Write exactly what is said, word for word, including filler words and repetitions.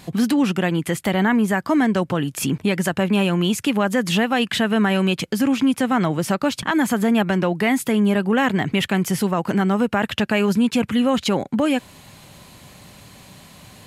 wzdłuż granicy z terenami za komendą policji. Jak zapewniają miejskie władze, drzewa i krzewy mają mieć zróżnicowaną wysokość, a nasadzenia będą gęste i nieregularne. Mieszkańcy Suwałk na nowy park czekają z niecierpliwością, bo jak